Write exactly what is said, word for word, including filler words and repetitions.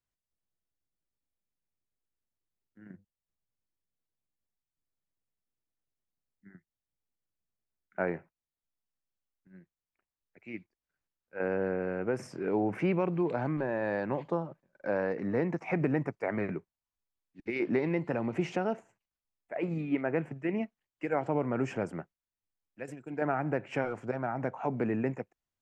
إمم. إمم. أيوه. إمم. أكيد. آآ بس وفي برضه أهم نقطة، آآ اللي أنت تحب اللي أنت بتعمله. ليه؟ لأن أنت لو ما فيش شغف في أي مجال في الدنيا كده يعتبر مالوش لازمة. لازم يكون دايمًا عندك شغف ودايمًا عندك حُب للي أنت